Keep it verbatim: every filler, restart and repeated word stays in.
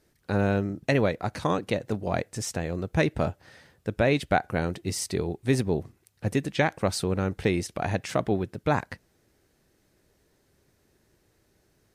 Um, anyway, I can't get the white to stay on the paper. The beige background is still visible. I did the Jack Russell and I'm pleased, but I had trouble with the black.